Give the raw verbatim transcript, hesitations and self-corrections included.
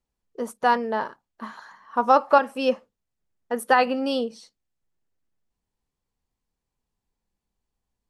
استنى، هفكر فيها، متستعجلنيش.